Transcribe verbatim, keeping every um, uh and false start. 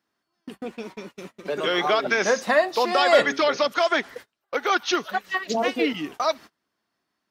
Yo, you got this. Attention. Don't die, baby Taurus. I'm coming. I got you. Hey, I'm